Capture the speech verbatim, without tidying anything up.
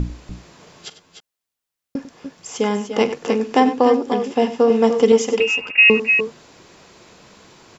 Sian Tek Tek Temple in Fairfield Methodist Secondary School.